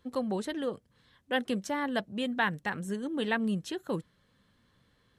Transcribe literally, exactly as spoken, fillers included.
công bố chất lượng. Đoàn kiểm tra lập biên bản tạm giữ mười lăm nghìn chiếc khẩu trang.